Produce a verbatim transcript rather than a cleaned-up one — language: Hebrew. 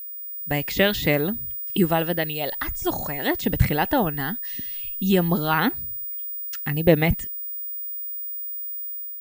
בהקשר של יובל ודניאל, את זוכרת שבתחילת העונה היא אמרה, אני באמת